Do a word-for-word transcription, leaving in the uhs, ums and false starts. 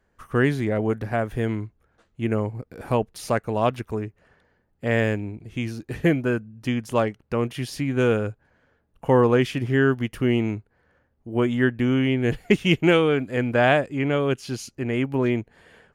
crazy, I would have him, you know, helped psychologically. And he's, and the dude's like, don't you see the correlation here between what you're doing, you know, and, and that, you know, it's just enabling